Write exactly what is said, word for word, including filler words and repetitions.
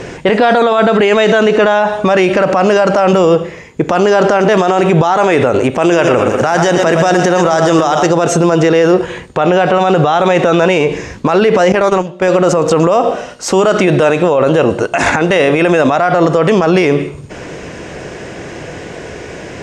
ఇరకాటంలో పడ్డప్పుడు ఏమవుతుంది ఇక్కడ మరి ఇక్కడ పన్ను కడతాడు ఈ పన్ను కడతా అంటే మనకి భారం అవుతుంది ఈ పన్ను కట్టడం రాజ్యాన్ని పరిపాలించడం రాజ్యంలో ఆర్థిక పరిస్థితి మంచిగా లేదు పన్ను కట్టడం అనేది భారం అవుతుందని మళ్ళీ పదిహేడు వందల ముప్పై ఒకటో సంవత్సరంలో సూరత్ యుద్ధానికి పోవడం జరుగుతుంది అంటే వీళ్ళ మీద మరాఠాలతోటి మళ్ళీ